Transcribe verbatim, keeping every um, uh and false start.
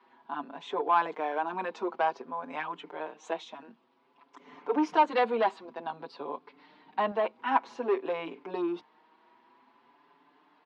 um, a short while ago, and I'm going to talk about it more in the algebra session. But we started every lesson with the number talk, and they absolutely blew